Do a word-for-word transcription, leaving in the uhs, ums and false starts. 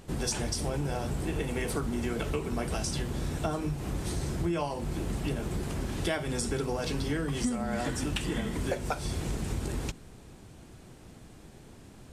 This next one, uh, and you may have heard me do an open mic last year. Um, we all, you know, Gavin is a bit of a legend here. He's our, uh, you know, the,